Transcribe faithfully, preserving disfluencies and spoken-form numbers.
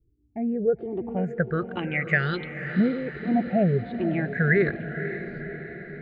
Are you looking to close the book on your job? Maybe turn a page in your career.